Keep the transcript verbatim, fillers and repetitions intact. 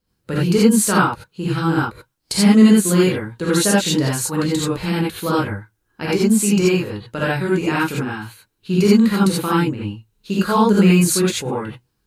But he didn't stop. He hung up. Ten minutes later, the reception desk went into a panicked flutter. I didn't see David, but I heard the aftermath. He didn't come to find me. He called the main switchboard.